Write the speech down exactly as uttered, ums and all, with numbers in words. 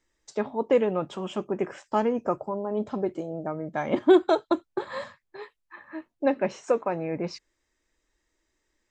してホテルの朝食でふたり以下こんなに食べていいんだみたいななんか密かに嬉し